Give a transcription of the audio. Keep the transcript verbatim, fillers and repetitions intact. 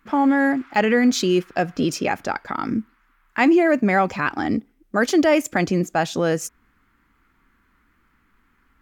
Palmer, editor-in-chief of D T F dot com. I'm here with Meryl Catlin, merchandise printing specialist.